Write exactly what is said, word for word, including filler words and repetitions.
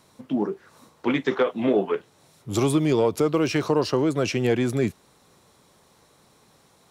культури, політика мови. Зрозуміло. Це, до речі, хороше визначення різниць.